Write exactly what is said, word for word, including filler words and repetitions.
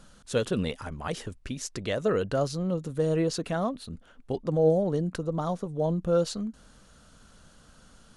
Certainly I might have pieced together a dozen of the various accounts and put them all into the mouth of one person.